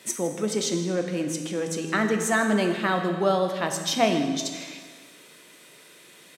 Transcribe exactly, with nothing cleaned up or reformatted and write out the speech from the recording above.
for British and European security and examining how the world has changed